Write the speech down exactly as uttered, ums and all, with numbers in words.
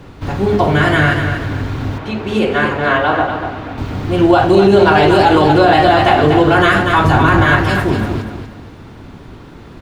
แต่พูดตรงนะนาพี่พี่เห็นนาทำงานแล้วแบบไม่รู้อะด้วยเรื่องอะไรด้วยอารมณ์ด้วยอะไรก็แล้วแต่รวมๆแล้วนะความสามารถนาแค่ฝุ่น